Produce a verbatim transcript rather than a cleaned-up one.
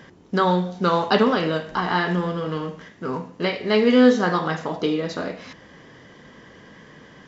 no no I don't like the I I no no no no lang~ languages are not my forte that's why